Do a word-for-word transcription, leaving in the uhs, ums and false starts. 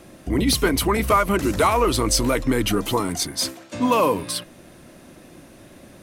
When you spend twenty-five hundred dollars on select major appliances, Lowe's.